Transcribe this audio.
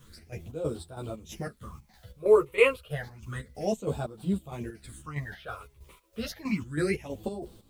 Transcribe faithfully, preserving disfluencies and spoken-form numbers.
like those found on a smartphone. More advanced cameras may also have a viewfinder to frame your shot. This can be really helpful